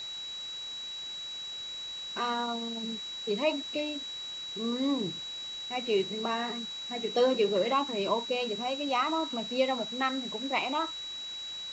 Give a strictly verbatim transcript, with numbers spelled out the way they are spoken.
À, chị thấy cái ừm, hai triệu ba, hai triệu tư, hai triệu rưỡi đó thì ok, chị thấy cái giá đó mà chia ra một năm thì cũng rẻ đó.